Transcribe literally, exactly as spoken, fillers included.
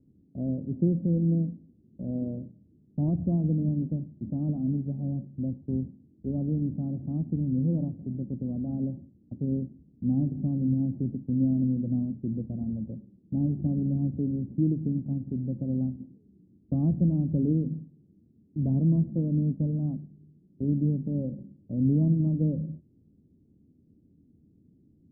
විශේෂයෙන්ම පවත්වාගෙන යන්නට විශාල අනුග්‍රහයක් දැක්වූ ඒ වගේම විශාල ශාසනය මෙහෙවරක් සිද්ධ කොට වදාළ අපේ නායක ස්වාමීන් වහන්සේට පුණ්‍යානුමෝදනාවක් සිද්ධ කරන්නට නායක ස්වාමීන් වහන්සේගේ සීල පින්කම් සිද්ධ කරලා ප්‍රාර්ථනා කළේ ධර්ම ශ්‍රවණය කළා ඒ විදිහට නිවන් මඟ